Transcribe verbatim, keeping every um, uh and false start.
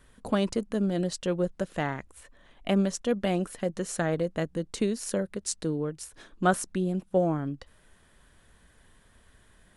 acquainted the minister with the facts, and Mister Banks had decided that the two circuit stewards must be informed.